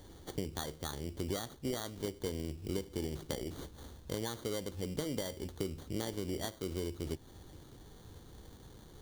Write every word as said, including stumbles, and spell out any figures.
Python to grasp the object and lift it in space. And after that it had done that, it could measure the effort that it could